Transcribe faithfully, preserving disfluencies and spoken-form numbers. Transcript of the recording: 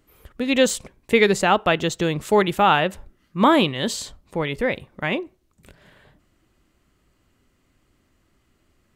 We could just figure this out by just doing forty-five minus forty-three, right?